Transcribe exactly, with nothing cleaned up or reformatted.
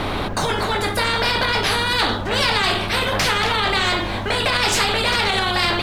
คุณควรจะจ้างแม่บ้านเพิ่มนี่อะไรให้ลูกค้ารอนานไม่ได้ใช้ไม่ได้เลยโรงแรม